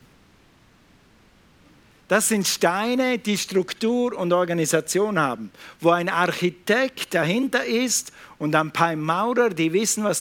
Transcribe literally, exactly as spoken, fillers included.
Das sind Steine, die Struktur und Organisation haben, wo ein Architekt dahinter ist und ein paar Maurer, die wissen, was